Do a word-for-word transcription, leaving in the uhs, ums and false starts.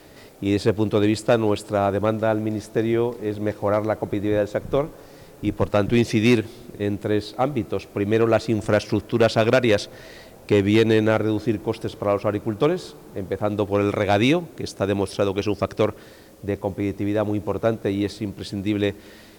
Y desde ese punto de vista nuestra demanda al Ministerio es mejorar la competitividad del sector y por tanto incidir en tres ámbitos. Primero, las infraestructuras agrarias que vienen a reducir costes para los agricultores, empezando por el regadío, que está demostrado que es un factor de competitividad muy importante y es imprescindible